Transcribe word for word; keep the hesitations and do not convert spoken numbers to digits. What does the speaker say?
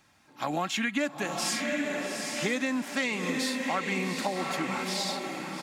I want you to get this. Hidden things are being told to us.